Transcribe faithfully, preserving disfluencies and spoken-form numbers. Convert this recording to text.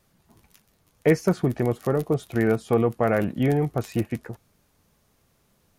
Estas últimas fueron construidas solo para el Union Pacific.